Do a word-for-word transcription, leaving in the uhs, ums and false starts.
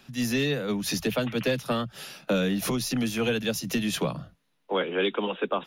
disait, ou c'est Stéphane peut-être, hein, euh, il faut aussi mesurer l'adversité du soir. Ouais, j'allais commencer par